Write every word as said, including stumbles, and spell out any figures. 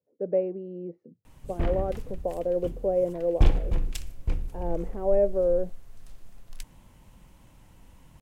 the baby's biological father would play in their lives. Um, however,